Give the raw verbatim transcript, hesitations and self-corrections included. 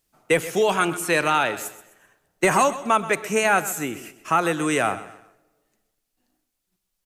Der Vorhang zerreißt. Der Hauptmann bekehrt sich. Halleluja.